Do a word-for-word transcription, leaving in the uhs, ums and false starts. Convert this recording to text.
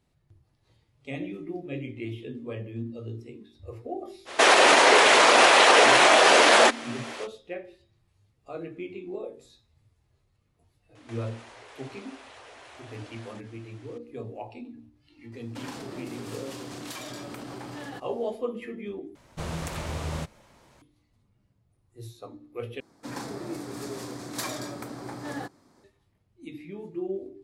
Can you do meditation while doing other things? Of course. The first steps are repeating words. You are cooking, you can keep on repeating words. You are walking, you can keep repeating words. How often should you? Is some question. If you do